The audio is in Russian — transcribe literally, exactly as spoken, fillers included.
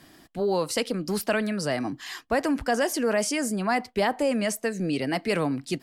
по всяким двусторонним займам. По этому показателю Россия занимает пятое место в мире. На первом Китай.